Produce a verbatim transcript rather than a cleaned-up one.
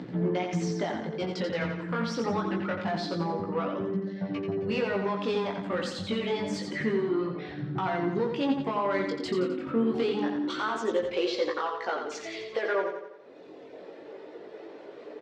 next step into their personal and professional growth. We are looking for students who are looking forward to improving positive patient outcomes that are